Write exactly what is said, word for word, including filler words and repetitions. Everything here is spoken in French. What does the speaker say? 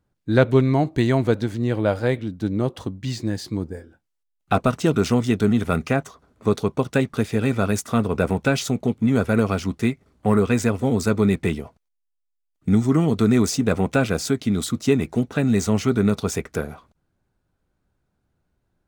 L'abonnement payant va devenir la règle de notre business model. À partir de janvier deux mille vingt-quatre, votre portail préféré va restreindre davantage son contenu à valeur ajoutée, en le réservant aux abonnés payants. Nous voulons en donner aussi davantage à ceux qui nous soutiennent et comprennent les enjeux de notre secteur.